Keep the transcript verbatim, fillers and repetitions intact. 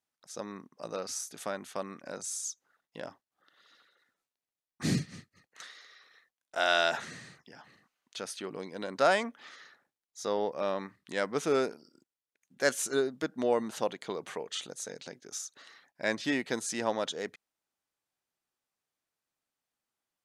Some others define fun as, yeah. uh, yeah, just YOLOing in and dying. So, um, yeah, with a, that's a bit more methodical approach, let's say it like this. And here you can see how much A P